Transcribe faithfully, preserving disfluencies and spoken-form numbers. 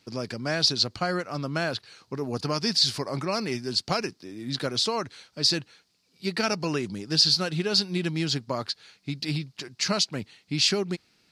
like a mask. There's a pirate on the mask. What, what about this? This is for Angrani. There's a pirate. He's got a sword. I said, you got to believe me. This is not, he doesn't need a music box. He, he, trust me. He showed me.